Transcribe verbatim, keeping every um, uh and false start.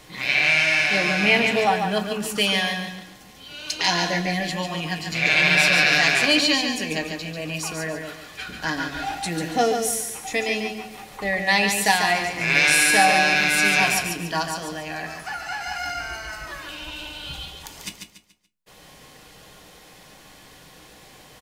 You know, they're manageable on the milking stand. Uh, they're manageable when you have to do any sort of vaccinations or you have to do any sort of um, do the clothes trimming. They're a nice size, and they're so, you can see how sweet and docile they are.